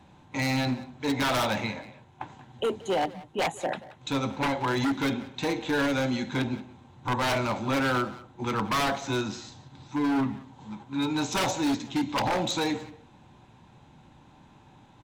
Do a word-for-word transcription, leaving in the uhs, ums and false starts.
and they got out of hand. It did, yes, sir. To the point where you couldn't take care of them, you couldn't provide enough litter, litter boxes, food, the necessities to keep the home safe.